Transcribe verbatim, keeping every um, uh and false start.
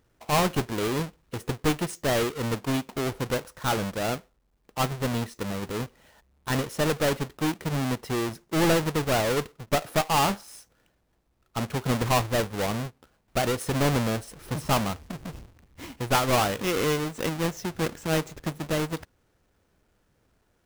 Arguably, it's the biggest day in the Greek Orthodox calendar, other than Easter maybe, and it celebrated Greek communities all over the world, but for us, I'm talking on behalf of everyone, but it's synonymous for summer. Is that right? It is, and you're super excited because the days are